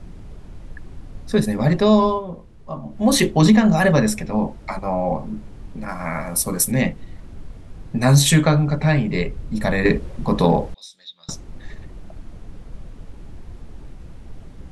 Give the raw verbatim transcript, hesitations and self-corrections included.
そうですね。割と、あもしお時間があればですけど、あの、な、そうですね。何週間か単位で行かれることをお勧めします。